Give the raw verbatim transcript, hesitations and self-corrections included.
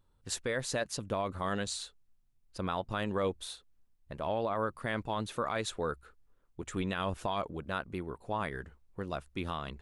spare sets of dog harness, some alpine ropes, and all our crampons for ice work, which we now thought would not be required, were left behind.